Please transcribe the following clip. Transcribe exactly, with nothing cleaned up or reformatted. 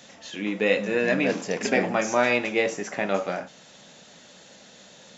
it's really bad. I mean, at the back of my mind, I guess it's kind of a